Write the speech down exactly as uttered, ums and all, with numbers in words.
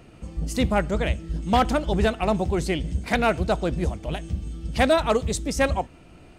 Steve হাৰ্টগৰে marathon অভিযান আৰম্ভ কৰিছিল সেনাৰ দুটাকৈ বৃহৎ দলে সেনা আৰু স্পেচিয়েল